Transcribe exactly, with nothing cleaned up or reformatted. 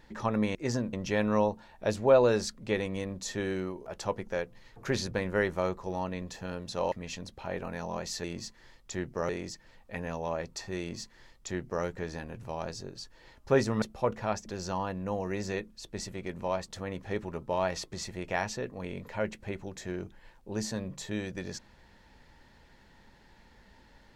economy isn't in general, as well as getting into a topic that Chris has been very vocal on in terms of commissions paid on L I Cs to brokers and L I Ts to brokers and advisors. Please remember, this podcast design, nor is it specific advice to any people to buy a specific asset. We encourage people to listen to the discussion.